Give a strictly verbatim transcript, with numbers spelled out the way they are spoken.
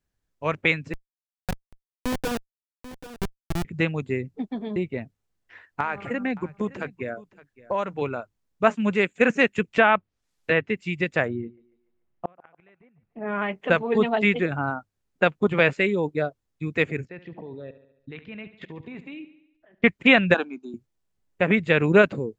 और पेंसिल लिख दे मुझे। ठीक है। आखिर में गुड्डू थक गया और बोला, बस मुझे फिर से चुपचाप रहती चीजें चाहिए। और अगले दिन हाँ तो सब बोलने कुछ वाले चीज, थे। हाँ, सब कुछ वैसे ही हो गया। जूते फिर से चुप हो गए, लेकिन एक छोटी सी चिट्ठी अंदर मिली। कभी जरूरत हो